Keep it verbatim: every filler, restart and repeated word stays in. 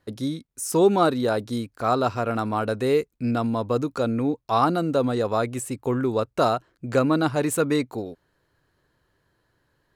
ಗಿ ಸೋಮಾರಿಯಾಗಿ ಕಾಲಹರಣ ಮಾಡದೆ ನಮ್ಮ ಬದುಕನ್ನು ಆನಂದಮಯವಾಗಿಸಿಕೊಳ್ಳುವತ್ತ ಗಮನಹರಿಸಬೇಕು.